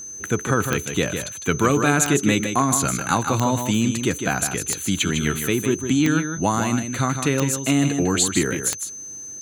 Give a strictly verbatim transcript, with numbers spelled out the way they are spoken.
The perfect, the perfect gift. gift. The Bro, the Bro Basket, Basket make, make awesome alcohol-themed alcohol gift baskets featuring your favorite beer, wine, cocktails, and or spirits.